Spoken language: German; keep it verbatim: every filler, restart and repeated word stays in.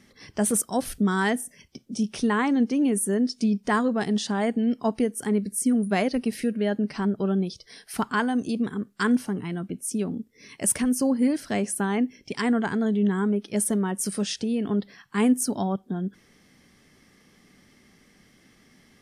dass es oftmals die kleinen Dinge sind, die darüber entscheiden, ob jetzt eine Beziehung weitergeführt werden kann oder nicht. Vor allem eben am Anfang einer Beziehung. Es kann so hilfreich sein, die ein oder andere Dynamik erst einmal zu verstehen und einzuordnen.